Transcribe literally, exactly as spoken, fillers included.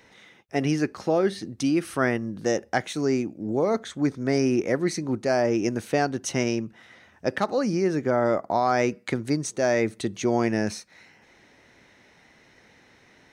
And he's a close, dear friend that actually works with me every single day in the founder team. A couple of years ago, I convinced Dave to join us.